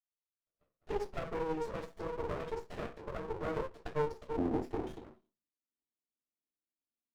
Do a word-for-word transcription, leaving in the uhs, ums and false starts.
These properties are still the largest detectable underworld ever experienced in Q.